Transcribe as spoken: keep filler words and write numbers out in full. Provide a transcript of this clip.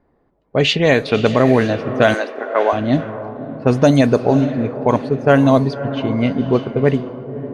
Поощряются добровольное социальное страхование, создание дополнительных форм социального обеспечения и благотворительность.